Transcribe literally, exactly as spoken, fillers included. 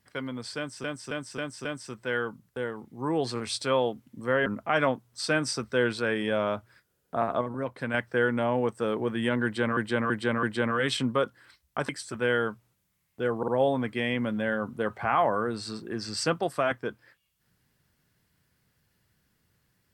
them in the sense, sense, sense, sense, sense that their their rules are still very. I don't sense that there's a uh, a real connect there. No, with the with the younger gener gener gener generation, but I think to their their role in the game and their their power is is a simple fact that